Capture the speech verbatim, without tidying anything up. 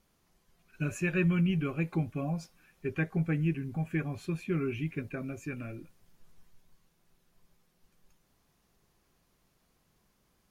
La cérémonie de récompense est accompagnée d'une conférence sociologique internationale.